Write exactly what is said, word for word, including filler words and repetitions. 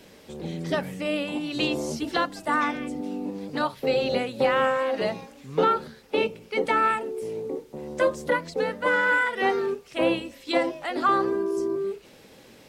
Gefeliciflapstaart, nog vele jaren mag ik de taart tot straks bewaren. Geef je een hand,